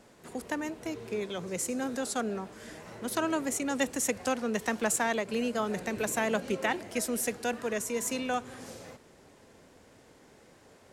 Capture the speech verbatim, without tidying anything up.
Justamente que los vecinos de Osorno, no solo los vecinos de este sector donde está emplazada la clínica, donde está emplazada el hospital, que es un sector, por así decirlo,